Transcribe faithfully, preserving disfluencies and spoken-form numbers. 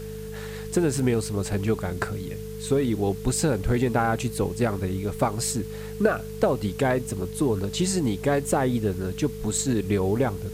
真的是没有什么成就感可言，所以我不是很推荐大家去走这样的一个方式。那到底该怎么做呢？其实你该在意的呢，就不是流量的